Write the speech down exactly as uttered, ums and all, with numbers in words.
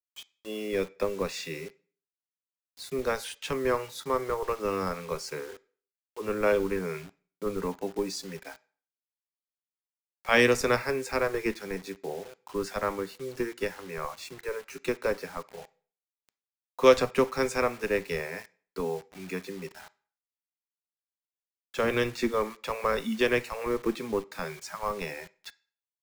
이었던 것이 순간 수천 명, 수만 명으로 늘어나는 것을 오늘날 우리는 눈으로 보고 있습니다. 바이러스는 한 사람에게 전해지고 그 사람을 힘들게 하며 심지어는 죽게까지 하고 그와 접촉한 사람들에게 또 옮겨집니다. 저희는 지금 정말 이전에 경험해보지 못한 상황에